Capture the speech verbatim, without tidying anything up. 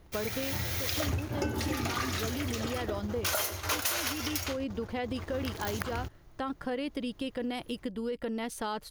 पढ़े रली मिलियै रौंह्दे कुसै गी बी कोई दुखै दी घड़ी आई जा तां खरे तरीके कन्नै इक दुए कन्नै साथ